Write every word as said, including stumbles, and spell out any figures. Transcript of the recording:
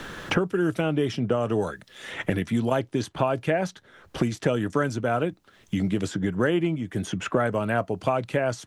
interpreter foundation dot org. And if you like this podcast, please tell your friends about it. You can give us a good rating. You can subscribe on Apple Podcasts,